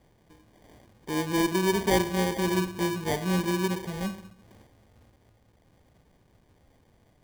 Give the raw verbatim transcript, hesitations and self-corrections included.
तो ये भी मेरी साइज में थोड़ी स्पेस ज़्यादा मिल रही है रखने में।